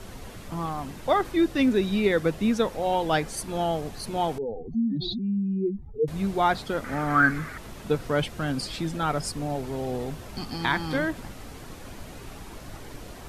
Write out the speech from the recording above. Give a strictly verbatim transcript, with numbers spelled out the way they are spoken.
Um, or a few things a year, but these are all like small, small roles. Mm-hmm. And she, if you watched her on The Fresh Prince, she's not a small role Mm-mm. actor.